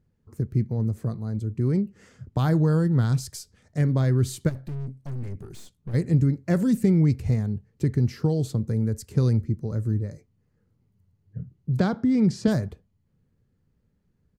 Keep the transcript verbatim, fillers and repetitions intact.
that people on the front lines are doing by wearing masks and by respecting our neighbors, right? And doing everything we can to control something that's killing people every day. Yep. That being said,